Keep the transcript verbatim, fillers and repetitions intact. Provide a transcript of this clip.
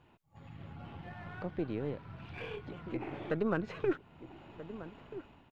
Kok video ya? Tadi mana sih? Tadi mana?